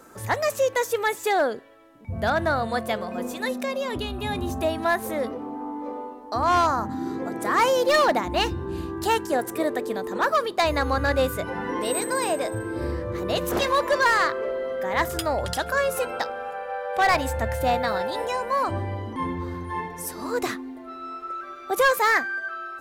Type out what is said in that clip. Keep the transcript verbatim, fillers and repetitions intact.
お探しいたしましょう。どのおもちゃも星の光を原料にしています。おー、材料だね。ケーキを作る時の卵みたいなものです。ベルノエル、羽根付け木馬、ガラスのお茶会セット、ポラリス特製のお人形も。そうだ、お嬢さん、